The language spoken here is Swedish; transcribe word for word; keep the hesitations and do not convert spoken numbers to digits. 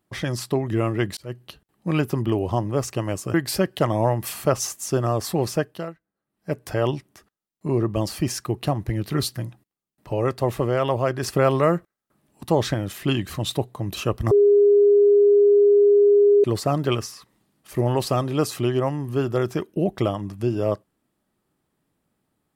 sin stor grön ryggsäck och en liten blå handväska med sig. Ryggsäckarna har de fäst sina sovsäckar, ett tält och Urbans fiske- och campingutrustning. Paret tar farväl av Heidis föräldrar och tar sedan ett flyg från Stockholm till Köpenhamn. Los Angeles. Från Los Angeles flyger de vidare till Auckland via